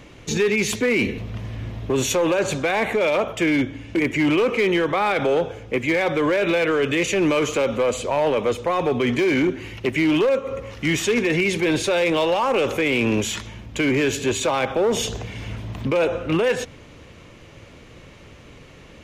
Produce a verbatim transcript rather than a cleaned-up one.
did he speak? Well, so let's back up to, if you look in your Bible, if you have the red letter edition, most of us, all of us probably do. If you look, you see that he's been saying a lot of things to his disciples. But let's